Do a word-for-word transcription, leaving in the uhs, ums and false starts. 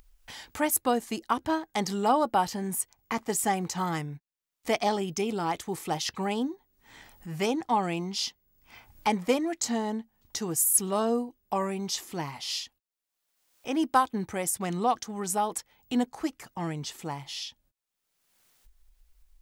Press both the upper and lower buttons at the same time. The L E D light will flash green, then orange, and then return to a slow orange flash. Any button press when locked will result in a quick orange flash.